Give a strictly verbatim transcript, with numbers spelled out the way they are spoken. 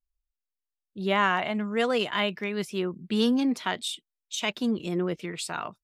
Yeah. And really, I agree with you. Being in touch, checking in with yourself.